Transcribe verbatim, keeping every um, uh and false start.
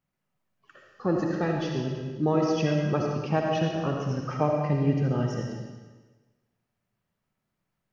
Consequently, moisture must be captured until the crop can utilize it.